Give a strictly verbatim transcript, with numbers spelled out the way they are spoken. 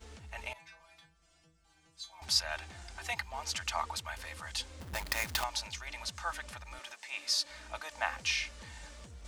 and Android. Swamp said, I think Monster Talk was my favorite. I think Dave Thompson's reading was perfect for the mood of the piece. A good match.